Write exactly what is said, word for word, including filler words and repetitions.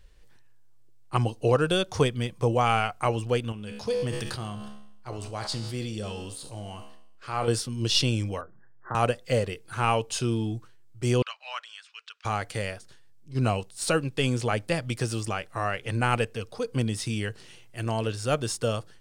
I'm going to order the equipment, but while I was waiting on the equipment to come, I was watching videos on how this machine works, how to edit, how to build an audience with the podcast, you know, certain things like that, because it was like, all right, and now that the equipment is here and all of this other stuff,